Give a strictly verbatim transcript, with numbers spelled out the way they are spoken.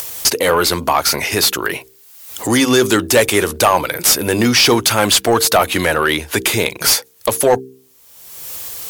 eras in boxing history. Relive their decade of dominance in the new Showtime sports documentary, The Kings, a four